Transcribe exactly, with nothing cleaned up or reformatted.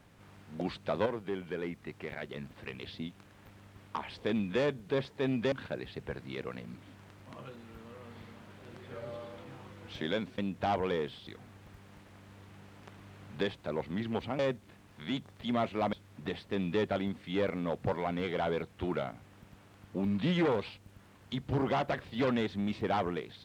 gustador del deleite que raya en frenesí, ascended, descended, ángeles se perdieron en mí. Silencio. Desde los mismos ángeles, víctimas la descended al infierno por la negra abertura, hundíos y purgad acciones miserables.